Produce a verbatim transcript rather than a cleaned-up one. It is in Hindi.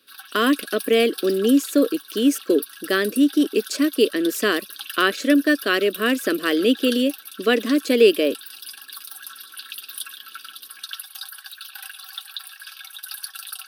आठ अप्रैल उन्नीस सौ इक्कीस को गांधी की इच्छा के अनुसार आश्रम का कार्यभार संभालने के लिए वर्धा चले गए।